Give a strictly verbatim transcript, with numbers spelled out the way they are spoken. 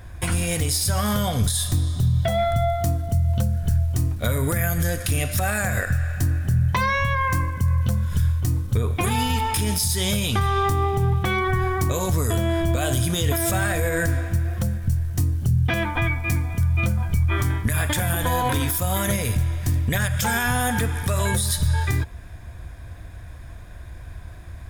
Any songs around the campfire, but we can sing over by the humidifier. Not trying to be funny, not trying to boast.